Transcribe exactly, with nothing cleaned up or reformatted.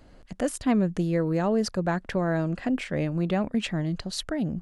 At this time of the year, we always go back to our own country and we don't return until spring.